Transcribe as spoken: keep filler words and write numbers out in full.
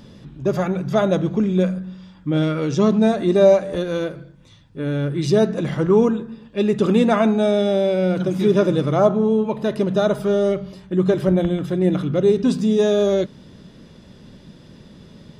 دفعنا, دفعنا بكل جهدنا إلى إيجاد الحلول اللي تغنينا عن تنفيذ هذا الإضراب. ووقتها كما تعرف الوكالة الفنية للنقل البري تسدي